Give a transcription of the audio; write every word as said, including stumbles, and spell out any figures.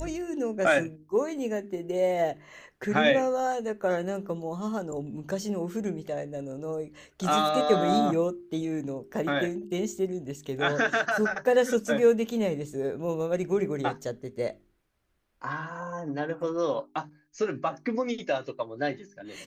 そういうのがすっはい。ごい苦手で、はい。車はだからなんかもう母の昔のお古みたいなのの傷つけてもいいあよっていうのを借あ、りて運はい。転してるんですけあど、そっから卒はい。業できないです。もう周りゴリゴリやっあ、ちゃってて。ああ、なるほど。あ、それバックモニターとかもないですかね。